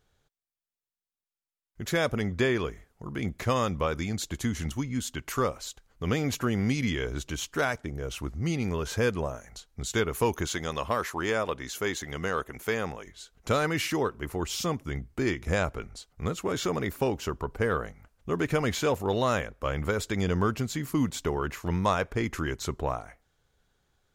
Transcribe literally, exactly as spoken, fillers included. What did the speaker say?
It's happening daily. We're being conned by the institutions we used to trust. The mainstream media is distracting us with meaningless headlines instead of focusing on the harsh realities facing American families. Time is short before something big happens, and that's why so many folks are preparing. They're becoming self-reliant by investing in emergency food storage from My Patriot Supply.